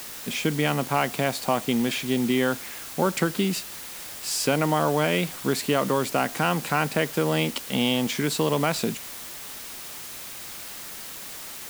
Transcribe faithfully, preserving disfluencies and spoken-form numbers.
that should be on the podcast talking Michigan deer or turkeys, send them our way, risky outdoors dot com, contact the link, and shoot us a little message.